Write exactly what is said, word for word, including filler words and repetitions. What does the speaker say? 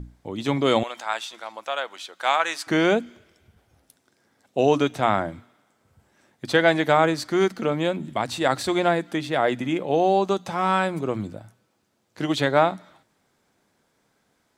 어, 이 정도 영어는 다 하시니까 한번 따라해 보시죠. God is good all the time. 제가 이제 God is good 그러면 마치 약속이나 했듯이 아이들이 all the time 그럽니다. 그리고 제가